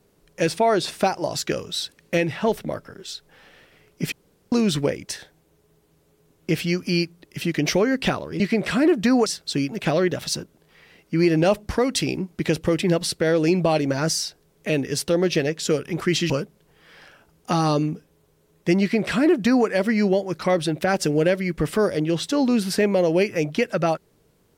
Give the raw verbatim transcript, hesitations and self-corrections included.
As far as fat loss goes and health markers, if you lose weight, if you eat, if you control your calories, you can kind of do what, so you eat in a calorie deficit. You eat enough protein because protein helps spare lean body mass and is thermogenic, so it increases your output. Um, then you can kind of do whatever you want with carbs and fats and whatever you prefer, and you'll still lose the same amount of weight and get about